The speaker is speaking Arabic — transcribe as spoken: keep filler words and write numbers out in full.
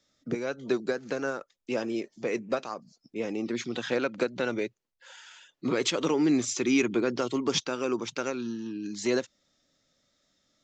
بجد بجد انا يعني بقيت بتعب. يعني انت مش متخيله، بجد انا بقيت ما بقتش اقدر اقوم من السرير، بجد على طول بشتغل وبشتغل زياده.